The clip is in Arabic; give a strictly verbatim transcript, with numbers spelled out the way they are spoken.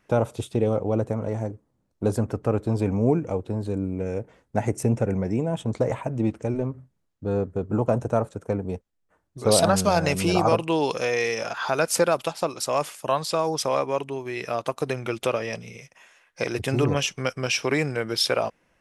تعرف تشتري ولا تعمل اي حاجه. لازم تضطر تنزل مول او تنزل آه، ناحيه سنتر المدينه عشان تلاقي حد بيتكلم ب- ب- بلغه انت تعرف تتكلم بيها، بس سواء انا اسمع ان آه، من في العرب. برضو آه، حالات سرقة بتحصل سواء في فرنسا وسواء برضو باعتقد انجلترا يعني. الاتنين دول كتير. مش م- مشهورين بالسرقة.